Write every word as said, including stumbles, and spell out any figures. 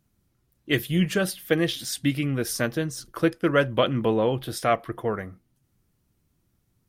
If you just finished speaking this sentence, click the red button below to stop recording.